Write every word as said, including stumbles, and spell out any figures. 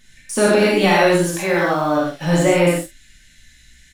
So yeah, it was this parallel of Jose's